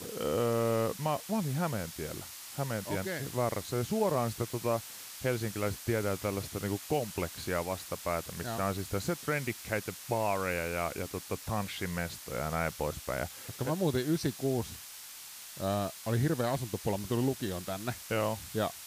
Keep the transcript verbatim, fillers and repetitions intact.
Öö, mä, mä olin Hämeentiellä. Hämeentien okay. varressa. Ja suoraan sitä tota, helsinkiläiset tietää tällaista niinku kompleksia vastapäätä, missä Joo. on siis tässä trendikkäitä baareja ja, ja tota, tanssimestoja ja näin poispäin. Ja, koska mä muutin yhdeksänkymmentäkuusi, äh, oli hirveä asuntopula, mä tulin lukioon tänne. Joo. Ja